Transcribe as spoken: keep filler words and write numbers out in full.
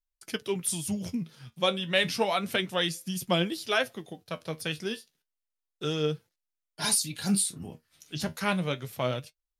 kippt, um zu suchen, wann die Main-Show anfängt, weil ich es diesmal nicht live geguckt habe, tatsächlich. Äh, Was? Wie kannst du nur? Ich habe Karneval gefeiert.